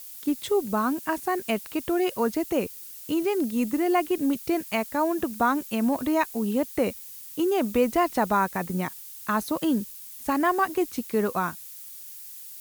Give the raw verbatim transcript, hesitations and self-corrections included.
ᱠᱤᱪᱷᱩ ᱵᱟᱝ ᱟᱥᱟᱱ ᱮᱴᱠᱮᱴᱚᱬᱮ ᱚᱡᱮᱛᱮ ᱤᱧᱨᱮᱱ ᱜᱤᱫᱽᱨᱟᱹ ᱞᱟᱹᱜᱤᱫ ᱢᱤᱫᱴᱟᱝ ᱮᱠᱟᱣᱩᱱᱴ ᱵᱟᱝ ᱮᱢᱚᱜ ᱨᱮᱭᱟᱜ ᱩᱭᱦᱟᱹᱨᱛᱮ ᱤᱧᱮ ᱵᱮᱡᱟᱨ ᱪᱟᱵᱟ ᱟᱠᱟᱫᱤᱧᱟᱹ ᱾ ᱟᱥᱚᱜ ᱟᱹᱧ ᱥᱟᱱᱟᱢᱟᱜ ᱜᱮ ᱪᱤᱠᱟᱹᱲᱚᱜᱼᱟ ᱾